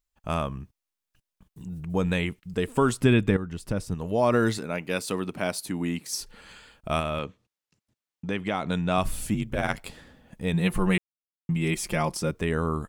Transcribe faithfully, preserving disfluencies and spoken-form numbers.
Um, when they, they first did it, they were just testing the waters. And I guess over the past two weeks, uh, they've gotten enough feedback and information from N B A scouts that they are